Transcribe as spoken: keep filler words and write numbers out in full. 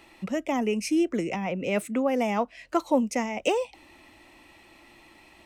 เพื่อการเลี้ยงชีพหรือ อาร์ เอ็ม เอฟ ด้วยแล้วก็คงจะเอ๊ะ